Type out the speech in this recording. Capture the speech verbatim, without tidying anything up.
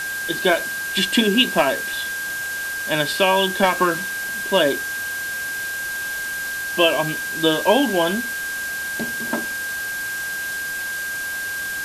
it's got just two heat pipes and a solid copper plate. But on the old one,